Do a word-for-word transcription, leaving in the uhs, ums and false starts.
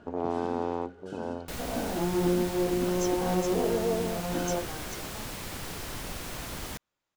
математика, математика.